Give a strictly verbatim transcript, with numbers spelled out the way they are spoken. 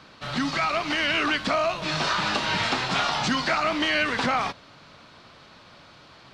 You got a miracle. You got a miracle.